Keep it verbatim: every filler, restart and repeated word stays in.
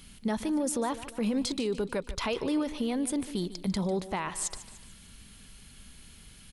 Nothing was left for him to do but grip tightly with hands and feet and to hold fast.